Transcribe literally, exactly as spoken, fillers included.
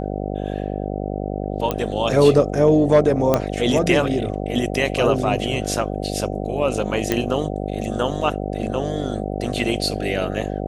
Voldemort. É o, é o Voldemort. Ele tem, ele tem aquela varinha de, de sabugosa, mas ele não, ele, não, ele não tem direito sobre ela, né?